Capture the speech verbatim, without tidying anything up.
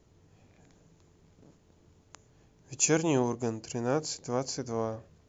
вечерний ургант тринадцать двадцать два